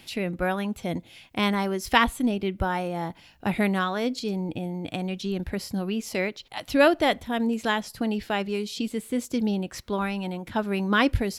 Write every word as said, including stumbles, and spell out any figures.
manufacturer in Burlington, and I was fascinated by uh, her knowledge in, in energy and personal research. Throughout that time, these last twenty-five years, she's assisted me in exploring and uncovering my personal